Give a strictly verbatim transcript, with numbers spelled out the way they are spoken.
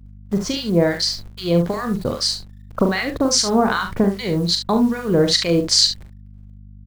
The teenagers, he informed us, come out on summer afternoons on roller skates.